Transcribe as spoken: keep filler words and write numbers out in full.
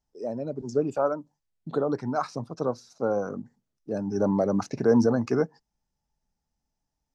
يعني انا بالنسبه لي فعلا ممكن اقول لك ان احسن فتره في، يعني لما لما افتكر ايام زمان كده،